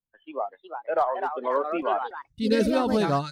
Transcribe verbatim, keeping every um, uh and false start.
ရှိပါတယ်အဲ့ဒါအော်ကျွန်တော်တို့သိပါတယ်ပြည်နယ်ဆိုရဖွဲ့က